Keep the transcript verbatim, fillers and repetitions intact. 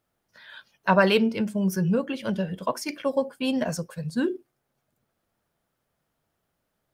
Aber Lebendimpfungen sind möglich unter Hydroxychloroquin, also Quensyl.